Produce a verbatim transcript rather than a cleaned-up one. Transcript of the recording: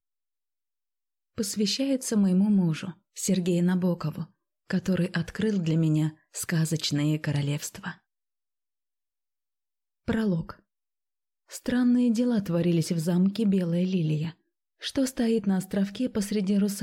Посвящается моему мужу, Сергею Набокову, который открыл для меня сказочные королевства. Пролог. Странные дела творились в замке Белая Лилия, что стоит на островке посреди Русалки.